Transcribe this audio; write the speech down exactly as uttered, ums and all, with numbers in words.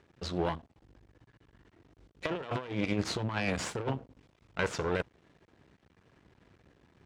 sua. E allora poi il suo maestro, adesso lo leggo